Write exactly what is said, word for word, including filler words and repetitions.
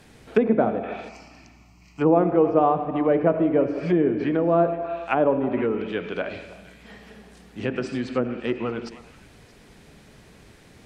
Think about it. The alarm goes off and you wake up and you go, snooze. You know what? I don't need to go to the gym today. You hit the snooze button eight minutes.